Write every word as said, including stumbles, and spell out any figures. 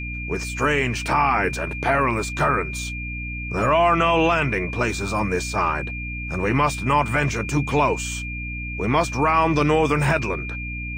with strange tides and perilous currents. There are no landing places on this side, and we must not venture too close. We must round the northern headland.